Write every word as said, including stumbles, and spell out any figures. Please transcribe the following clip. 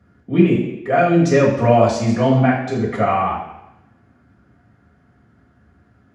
Winnie, go and tell Price he's gone back to the car.